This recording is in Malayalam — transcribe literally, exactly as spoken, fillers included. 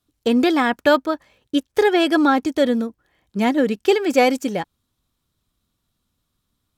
എൻറെ ലാപ്ടോപ്പ് ഇത്ര വേഗം മാറ്റിത്തരുന്നു ഞാൻ ഒരിക്കലും വിചാരിച്ചില്ല!